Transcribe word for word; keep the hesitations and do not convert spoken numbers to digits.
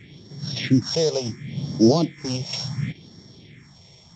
sincerely want peace.